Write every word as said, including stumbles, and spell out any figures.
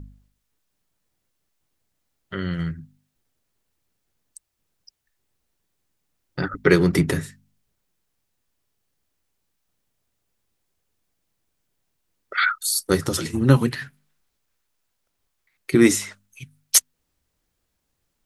Mm, ah, preguntitas. Pues, no está saliendo una buena. ¿Qué dice?